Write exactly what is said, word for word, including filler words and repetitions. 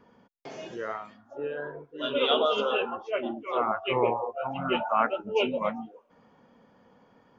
两间地震气炸锅通用闸顶经完原。